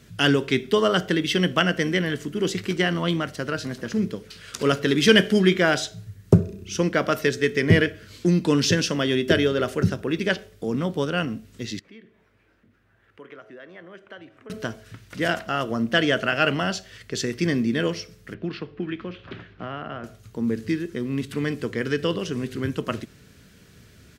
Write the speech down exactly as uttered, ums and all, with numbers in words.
a lo que todas las televisiones van a atender en el futuro, si es que ya no hay marcha atrás en este asunto. O las televisiones públicas son capaces de tener un consenso mayoritario de las fuerzas políticas o no podrán existir. Porque la ciudadanía no está dispuesta ya a aguantar y a tragar más que se destinen dineros, recursos públicos, a convertir en un instrumento que es de todos en un instrumento particular.